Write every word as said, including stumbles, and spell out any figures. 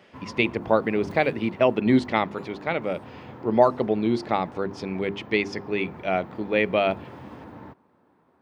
State Department. It was kind of, he'd held the news conference. It was kind of a remarkable news conference in which basically uh, Kuleba